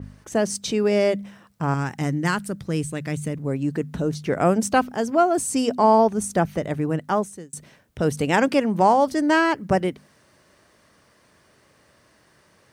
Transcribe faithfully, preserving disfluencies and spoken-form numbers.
access to it. Uh, and that's a place, like I said, where you could post your own stuff as well as see all the stuff that everyone else is posting. I don't get involved in that, but it